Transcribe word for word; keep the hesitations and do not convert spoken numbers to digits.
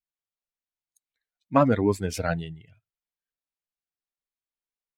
Máme rôzne zranenia.